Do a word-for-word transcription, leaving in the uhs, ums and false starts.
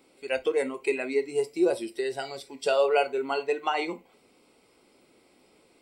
respiratoria, no que la vía digestiva. Si ustedes han escuchado hablar del mal del mayo,